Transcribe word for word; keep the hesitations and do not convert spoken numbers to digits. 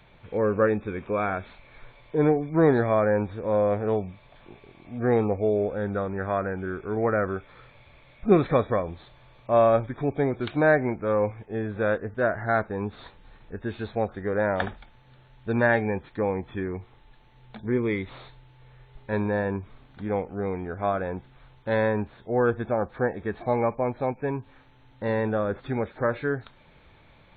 or right into the glass. And it'll ruin your hot end. Uh, it'll ruin the whole end on your hot end or, or whatever. It'll just cause problems. Uh, the cool thing with this magnet, though, is that if that happens, if this just wants to go down, the magnet's going to release, and then you don't ruin your hot end. And or if it's on a print, it gets hung up on something, and uh, it's too much pressure,